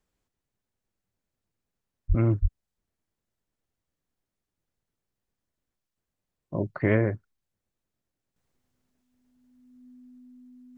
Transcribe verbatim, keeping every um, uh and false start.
مم. اوكي.